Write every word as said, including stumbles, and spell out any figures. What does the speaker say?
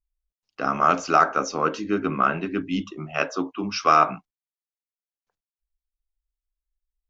Damals lag das heutige Gemeindegebiet im Herzogtum Schwaben.